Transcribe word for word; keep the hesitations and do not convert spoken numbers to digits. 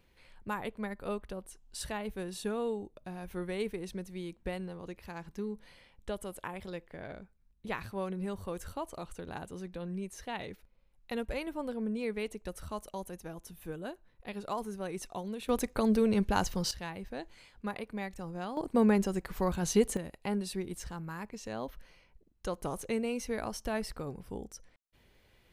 Maar ik merk ook dat schrijven zo uh, verweven is met wie ik ben en wat ik graag doe, dat dat eigenlijk uh, ja, gewoon een heel groot gat achterlaat als ik dan niet schrijf. En op een of andere manier weet ik dat gat altijd wel te vullen. Er is altijd wel iets anders wat ik kan doen in plaats van schrijven. Maar ik merk dan wel, het moment dat ik ervoor ga zitten en dus weer iets ga maken zelf, dat dat ineens weer als thuiskomen voelt.